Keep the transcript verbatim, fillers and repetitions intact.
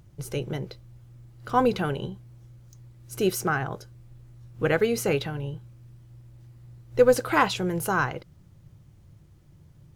statement. Call me Tony. Steve smiled. Whatever you say, Tony. There was a crash from inside.